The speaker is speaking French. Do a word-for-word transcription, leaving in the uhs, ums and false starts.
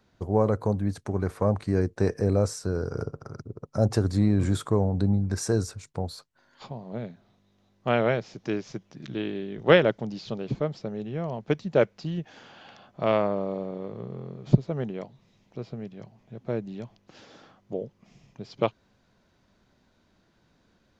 droit à la conduite pour les femmes qui a été, hélas, euh, interdit jusqu'en deux mille seize, je pense. Oh, ouais. Ouais, ouais, c'était, c'était les... ouais, la condition des femmes s'améliore, hein. Petit à petit, euh, ça s'améliore. Ça s'améliore. Il n'y a pas à dire. Bon, j'espère